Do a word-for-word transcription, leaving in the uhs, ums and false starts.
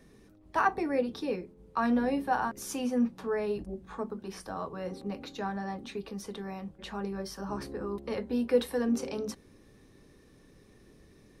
That'd be really cute. I know that season three will probably start with Nick's journal entry considering Charlie goes to the hospital. It'd be good for them to inter